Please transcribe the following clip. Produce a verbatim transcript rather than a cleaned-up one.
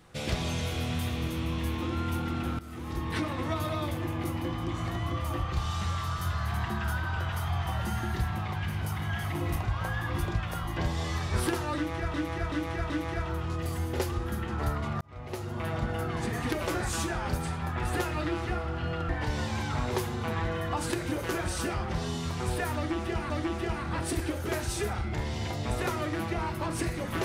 I'll take your best shot. Is that all you got? I'll take your